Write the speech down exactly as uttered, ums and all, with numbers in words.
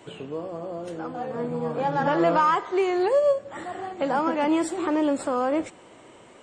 ده اللي بعت لي القمر رانيا سبحان اللي مصورك.